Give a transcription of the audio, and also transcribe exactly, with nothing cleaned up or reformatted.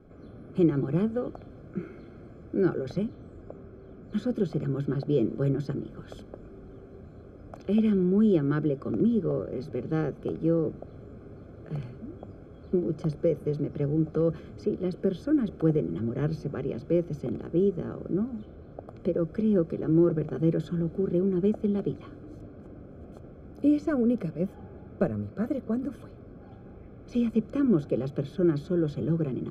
¿Enamorado? No lo sé. Nosotros éramos más bien buenos amigos. Era muy amable conmigo. Es verdad que yo eh, muchas veces me pregunto si las personas pueden enamorarse varias veces en la vida o no. Pero creo que el amor verdadero solo ocurre una vez en la vida. ¿Y esa única vez? Para mi padre, ¿cuándo fue? Si aceptamos que las personas solo se logran enamorar,